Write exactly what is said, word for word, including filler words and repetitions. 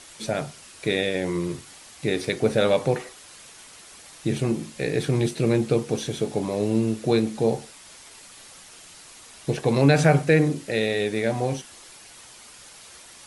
sea, que, que se cuece al vapor. Y es un, es un instrumento, pues eso, como un cuenco, pues como una sartén, eh, digamos,